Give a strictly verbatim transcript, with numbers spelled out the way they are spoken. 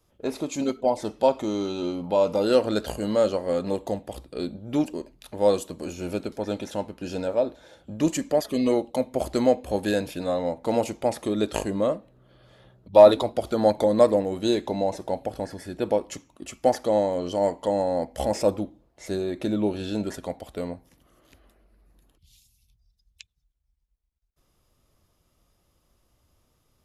Est-ce que tu ne penses pas que, bah, d'ailleurs, l'être humain, genre, euh, nos comport- euh, d'où, euh, voilà, je, te- je vais te poser une question un peu plus générale. D'où tu penses que nos comportements proviennent finalement? Comment tu penses que l'être humain, bah, les comportements qu'on a dans nos vies et comment on se comporte en société, bah, tu, tu penses qu'on, genre, qu'on prend ça d'où? C'est, quelle est l'origine de ces comportements?